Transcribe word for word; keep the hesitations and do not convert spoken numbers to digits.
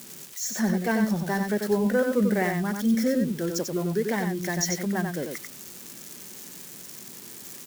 สถานการณ์ของการประท้วงเริ่มรุนแรงมากยิ่งขึ้นโดยจบลงด้วยการมีการใช้กำลังเกิด